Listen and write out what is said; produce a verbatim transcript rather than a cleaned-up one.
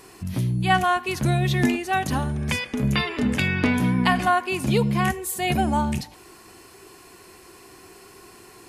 Yeah, Lucky's groceries are tops. At Lucky's you can save a lot.